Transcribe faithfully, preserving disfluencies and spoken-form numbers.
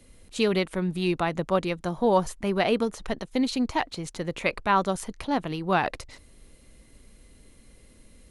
Shielded from view by the body of the horse, they were able to put the finishing touches to the trick Baldos had cleverly worked.